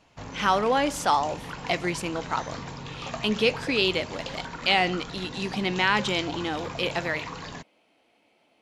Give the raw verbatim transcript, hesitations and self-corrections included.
how do I solve every single problem, and get creative with it. And you, you can imagine, you know, it, a very